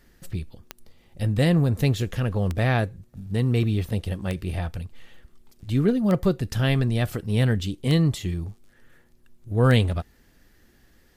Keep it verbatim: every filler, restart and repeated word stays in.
people. And then when things are kind of going bad, then maybe you're thinking it might be happening. Do you really want to put the time and the effort and the energy into worrying about it?